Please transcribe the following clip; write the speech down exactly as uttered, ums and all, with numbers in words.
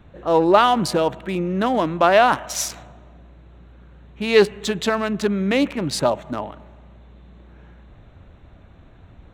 allow himself to be known by us. He is determined to make himself known.